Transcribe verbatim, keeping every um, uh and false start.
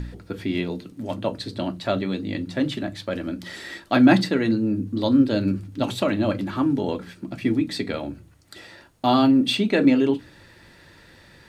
the field, what doctors don't tell you in the intention experiment. I met her in London, no, sorry, no, in Hamburg a few weeks ago, and she gave me a little